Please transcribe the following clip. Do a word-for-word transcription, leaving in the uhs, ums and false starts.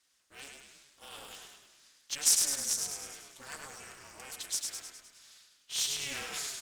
right? Uh, just as uh, grandmother, my wife just, uh, she, uh,